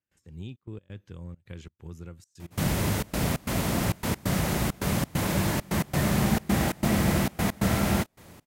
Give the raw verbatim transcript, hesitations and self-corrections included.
Steniku, eto, on kaže pozdrav svi.